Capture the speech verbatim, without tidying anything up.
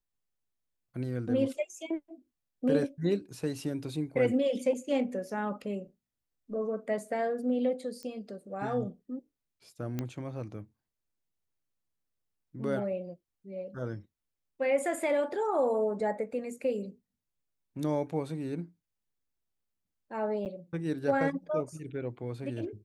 a nivel de mil Bogotá. seiscientos, mil, tres mil seiscientos tres cincuenta. mil seiscientos, ah, ok. Bogotá está a dos mil ochocientos, Sí, wow. está mucho más alto. Bueno, Bueno, bien. dale. ¿Puedes hacer otro o ya te tienes que ir? No, puedo seguir. A ver, Seguir, ya casi tengo que ¿cuántos? ir, pero puedo seguir. Dime.